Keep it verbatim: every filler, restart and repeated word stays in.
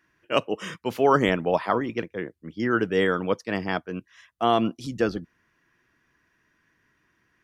know, beforehand. Well, how are you going to get from here to there, and what's going to happen? Um, he does a